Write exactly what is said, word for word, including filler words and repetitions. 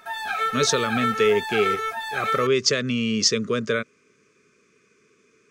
No es solamente que aprovechan y se encuentran